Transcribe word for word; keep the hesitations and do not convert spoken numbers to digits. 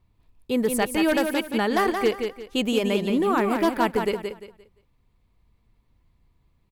இந்த சட்டையோட ஃபிட் நல்லா இருக்கு. இது என்னை இன்னும் அழகா காட்டுது.